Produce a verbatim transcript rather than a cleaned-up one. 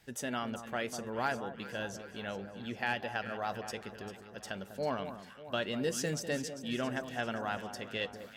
sits in on the price of arrival because, you know, you had to have an arrival ticket to attend the forum. But in this instance, you don't have to have an arrival ticket.